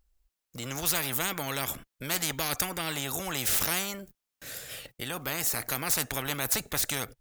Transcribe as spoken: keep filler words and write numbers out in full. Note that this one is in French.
des nouveaux arrivants, ben, on leur met des bâtons dans les roues, on les freine. Et là, ben, ça commence à être problématique parce que